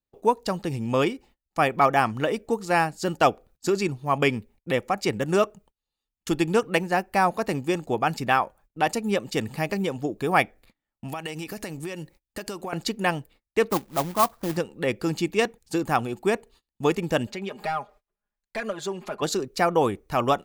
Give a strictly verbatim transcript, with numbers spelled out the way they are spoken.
quốc trong tình hình mới, phải bảo đảm lợi ích quốc gia, dân tộc, giữ gìn hòa bình để phát triển đất nước. Chủ tịch nước đánh giá cao các thành viên của Ban chỉ đạo đã trách nhiệm triển khai các nhiệm vụ kế hoạch và đề nghị các thành viên, các cơ quan chức năng tiếp tục đóng góp xây dựng đề cương chi tiết dự thảo nghị quyết với tinh thần trách nhiệm cao. Các nội dung phải có sự trao đổi, thảo luận